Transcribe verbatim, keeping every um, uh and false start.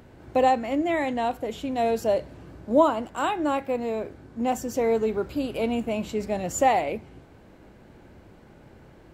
But I'm in there enough that she knows that, one, I'm not going to necessarily repeat anything she's going to say.